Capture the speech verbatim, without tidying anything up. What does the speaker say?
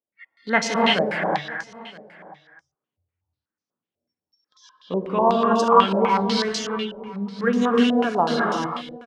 Let us pray. O God, our mystery, bring us to light.